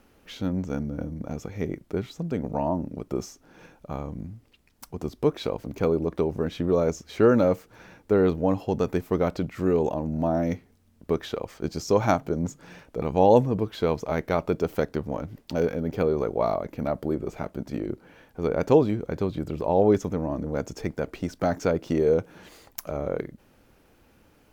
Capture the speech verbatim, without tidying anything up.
and then I was like, hey, there's something wrong with this um, with this bookshelf. And Kelly looked over and she realized, sure enough, there is one hole that they forgot to drill on my bookshelf. It just so happens that of all of the bookshelves, I got the defective one. And then Kelly was like, wow, I cannot believe this happened to you. I was like, I told you, I told you there's always something wrong. And we had to take that piece back to IKEA, uh,